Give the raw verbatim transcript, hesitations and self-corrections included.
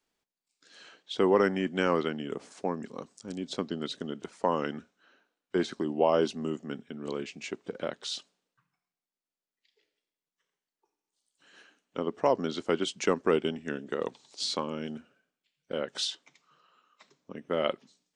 So what I need now is I need a formula. I need something that's going to define basically y's movement in relationship to x. Now the problem is if I just jump right in here and go sine x like that,